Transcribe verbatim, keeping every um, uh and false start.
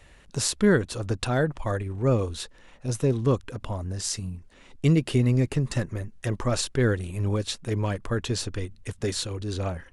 The spirits of the tired party rose as they looked upon this scene, indicating a contentment and prosperity in which they might participate if they so desired.